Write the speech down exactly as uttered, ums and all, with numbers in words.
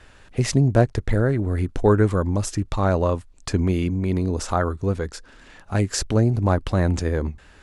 Hastening back to Perry, where he pored over a musty pile of, to me, meaningless hieroglyphics, I explained my plan to him.